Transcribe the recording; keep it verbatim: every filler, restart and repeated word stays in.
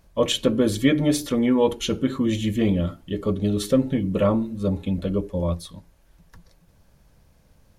"Oczy te bezwiednie stroniły od przepychu zdziwienia, jak od niedostępnych bram zamkniętego pałacu."